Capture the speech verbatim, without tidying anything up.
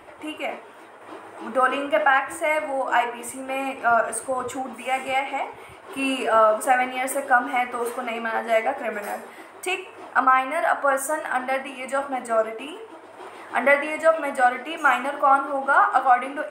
ठीक है। डोलिंग के पैक्स है वो आईपीसी में इसको छूट दिया गया है कि सेवन ईयर से कम है तो उसको नहीं माना जाएगा क्रिमिनल, ठीक। A minor a person under the age of majority, under the age of majority minor कौन होगा अकॉर्डिंग टू